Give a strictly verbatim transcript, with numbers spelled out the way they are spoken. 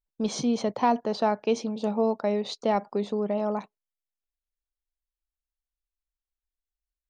Mis siis, et häältesaak esimese hooga just teab, kui suur ei ole.